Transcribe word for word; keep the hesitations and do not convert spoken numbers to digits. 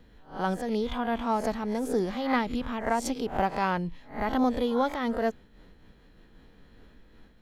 หลังจากนี้ททท.จะทำหนังสือให้นายพิพัฒน์รัชกิจประการรัฐมนตรีว่าการกระ